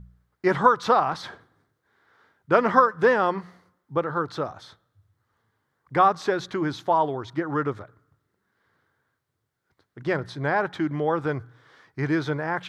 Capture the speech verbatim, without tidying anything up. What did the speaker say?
it hurts us. Doesn't hurt them, but it hurts us. God says to his followers, get rid of it. Again, it's an attitude more than it is an action.